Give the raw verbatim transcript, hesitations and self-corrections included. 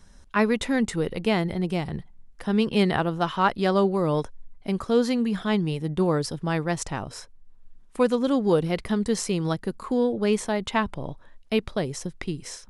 I returned to it again and again, coming in out of the hot yellow world and closing behind me the doors of my rest house. For the little wood had come to seem like a cool wayside chapel, a place of peace.